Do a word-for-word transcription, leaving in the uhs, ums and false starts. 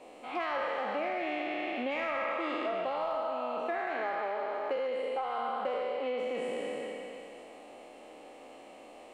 has a very narrow peak above the Fermi level that is, um, that is